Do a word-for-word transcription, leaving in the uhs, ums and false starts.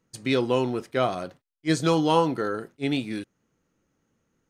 be alone with God, he is no longer any use.